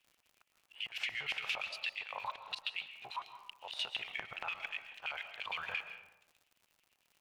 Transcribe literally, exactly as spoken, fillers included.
Hierfür verfasste er auch das Drehbuch, außerdem übernahm er eine tragende Rolle.